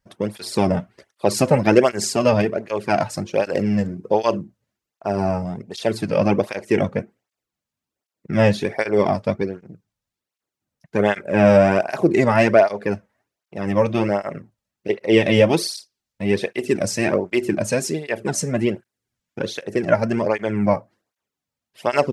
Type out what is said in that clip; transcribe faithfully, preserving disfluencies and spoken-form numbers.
تكون في الصالة، خاصة غالبا الصالة هيبقى الجو فيها أحسن شوية لأن الأوض آه الشمس بتبقى ضاربة فيها كتير أو كده. ماشي حلو أعتقد. تمام آه آخد إيه معايا بقى أو كده؟ يعني برضو أنا هي هي بص، هي شقتي الأساسية أو بيتي الأساسي هي في نفس المدينة، فالشقتين إلى حد ما قريبين من بعض، فأنا